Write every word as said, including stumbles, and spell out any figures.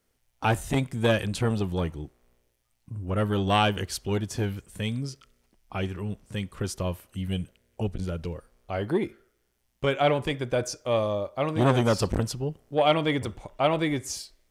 I think that in terms of like whatever live exploitative things, I don't think Kristoff even opens that door. I agree, but I don't think that that's. Uh, I don't think. You don't think that's a principle? Well, I don't think it's a. I don't think it's